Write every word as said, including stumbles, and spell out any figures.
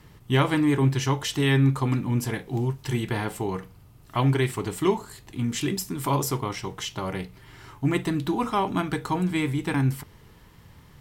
Ja, wenn wir unter Schock stehen, kommen unsere Urtriebe hervor. Angriff oder Flucht, im schlimmsten Fall sogar Schockstarre. Und mit dem Durchatmen bekommen wir wieder ein